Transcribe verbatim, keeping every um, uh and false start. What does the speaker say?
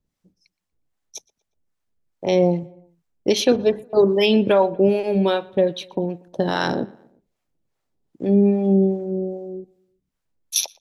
É, deixa eu ver se eu lembro alguma para eu te contar. Hum,